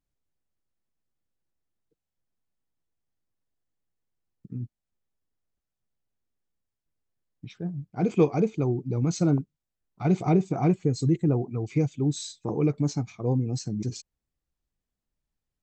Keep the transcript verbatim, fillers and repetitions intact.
مم. مش فاهم. عارف لو عارف لو لو مثلا، عارف عارف عارف يا صديقي، لو لو فيها فلوس فاقول لك مثلا حرامي مثلا بيسرق